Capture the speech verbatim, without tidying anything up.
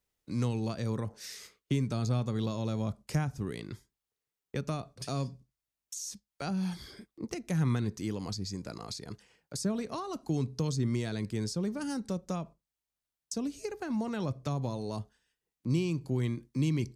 nolla euro hintaan saatavilla oleva Catherine, jota äh, äh, mitenköhän mä nyt ilmaisisin tämän asian. Se oli alkuun tosi mielenkiintoinen. Se oli vähän tota, se oli hirveän monella tavalla niin kuin nimi